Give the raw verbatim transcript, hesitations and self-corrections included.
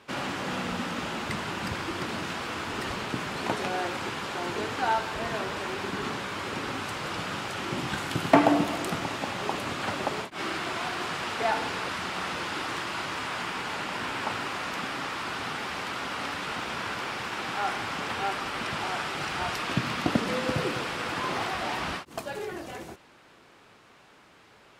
Good. Hold this up and open. Yeah. Up, up, up, up.